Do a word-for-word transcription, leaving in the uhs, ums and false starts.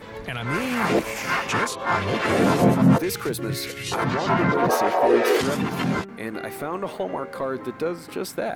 And I mean, just look. This Christmas, I wanted a way to say thanks for everything, and I found a Hallmark card that does just that.